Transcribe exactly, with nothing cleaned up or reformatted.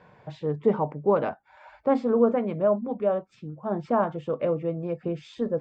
是最好不过的。但是如果在你没有目标的情况下，就是哎，我觉得你也可以试着